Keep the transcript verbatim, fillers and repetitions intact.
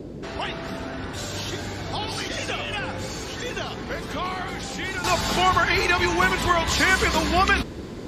Wait! Holy Shida! Shida! Hikaru Shida, the former A E W Women's World Champion, the woman